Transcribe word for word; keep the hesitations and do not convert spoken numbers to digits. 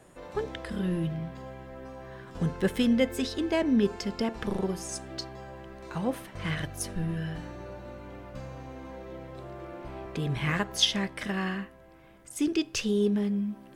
und grün und befindet sich in der Mitte der Brust auf Herzhöhe. Dem Herzchakra sind die Themen